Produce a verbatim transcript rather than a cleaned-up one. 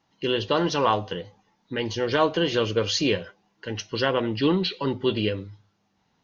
i les dones a l'altre, menys nosaltres i els Garcia, que ens posàvem junts on podíem.